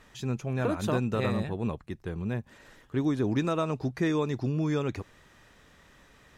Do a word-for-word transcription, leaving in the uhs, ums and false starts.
씨는 총리하면 그렇죠. 안 된다라는 예. 법은 없기 때문에 그리고 이제 우리나라는 국회의원이 국무위원을 겨...